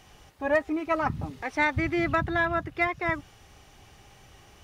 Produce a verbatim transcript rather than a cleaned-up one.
तो रेसिंग के लागतन। अच्छा दीदी बतलाओ तो क्या क्या